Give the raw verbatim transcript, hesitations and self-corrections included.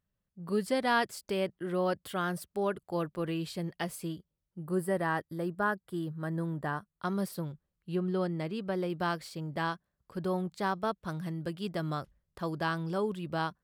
Gujarat state road transport corporation ꯑꯁꯤ ꯒꯨꯖꯔꯥꯠ ꯂꯩꯕꯥꯛꯀꯤ ꯃꯅꯨꯡꯗ ꯑꯃꯁꯨꯡ ꯌꯨꯝꯂꯣꯟꯅꯔꯤꯕ ꯂꯩꯕꯥꯛꯁꯤꯡꯗ ꯈꯨꯗꯣꯡꯆꯥꯕ ꯐꯪꯍꯟꯕꯒꯤꯗꯃꯛ ꯊꯧꯗꯥꯡ ꯂꯧꯔꯤꯕ